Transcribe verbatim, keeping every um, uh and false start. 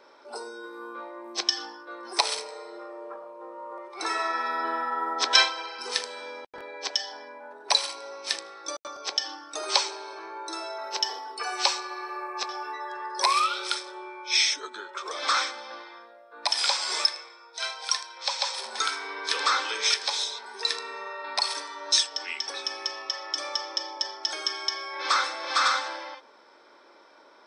Sugar Crush. Delicious. Sweet.